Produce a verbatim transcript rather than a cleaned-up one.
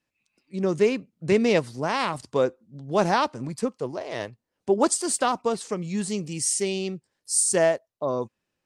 you know, they, they may have laughed, but what happened? We took the land. But what's to stop us from using these same set of